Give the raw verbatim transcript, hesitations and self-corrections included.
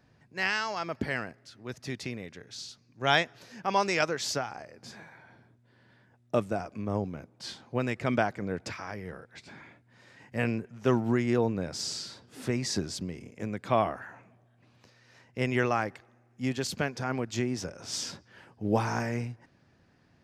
Now I'm a parent with two teenagers, right? I'm on the other side of that moment when they come back and they're tired. And the realness faces me in the car. And you're like, you just spent time with Jesus. Why